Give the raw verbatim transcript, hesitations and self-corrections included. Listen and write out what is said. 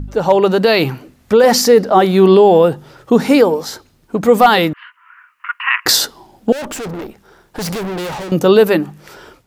the whole of the day. Blessed are you, Lord, who heals, who provides, protects, walks with me, has given me a home to live in.